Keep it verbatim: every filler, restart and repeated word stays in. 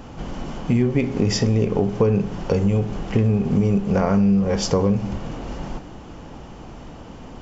Yurick recently opened A New Plain Mee Naan Restaurant